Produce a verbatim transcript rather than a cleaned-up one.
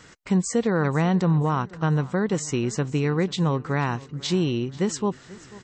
Consider a random walk on the vertices of the original graph G. This will